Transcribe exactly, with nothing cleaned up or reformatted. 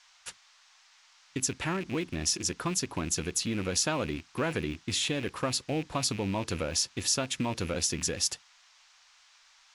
Its apparent weakness is a consequence of its universality. Gravity is shared across all possible multiverse if such multiverse exist.